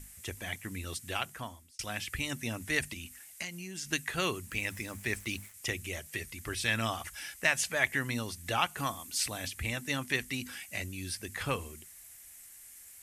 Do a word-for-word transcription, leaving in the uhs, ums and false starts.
to factormeals.com slash Pantheon fifty and use the code Pantheon fifty to get fifty percent off. That's factormeals.com slash Pantheon fifty and use the code